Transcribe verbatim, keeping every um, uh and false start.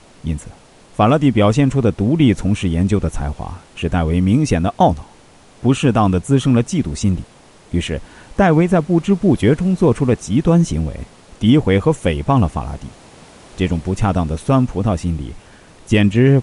因此，法拉第表现出的独立从事研究的才华是戴维明显的懊恼，不适当地滋生了嫉妒心理。于是，戴维在不知不觉中做出了极端行为，诋毁和诽谤了法拉第。这种不恰当的酸葡萄心理，简直